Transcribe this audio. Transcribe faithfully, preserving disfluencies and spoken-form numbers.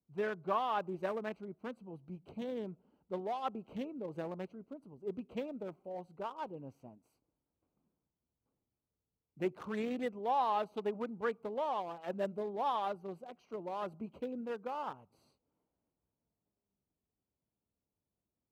their God, these elementary principles, became, the law became those elementary principles. It became their false God in a sense. They created laws so they wouldn't break the law, and then the laws, those extra laws, became their gods.